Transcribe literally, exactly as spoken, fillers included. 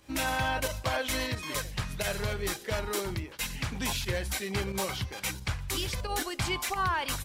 Надо по жизни здоровье коровье, да счастья немножко. И чтобы джипарик